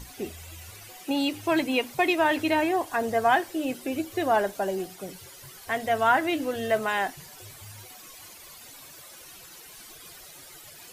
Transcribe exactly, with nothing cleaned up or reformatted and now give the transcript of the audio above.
நீ இப்பொழுது எப்படி வாழ்கிறாயோ அந்த வாழ்க்கையை பிடித்து வாழ பழகிக்கொள். அந்த வாழ்வில் உள்ள ம